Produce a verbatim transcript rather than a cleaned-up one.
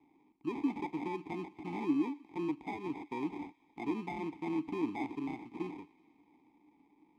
This episode comes to you from the Partner Space at Inbound twenty-two in Boston, Massachusetts.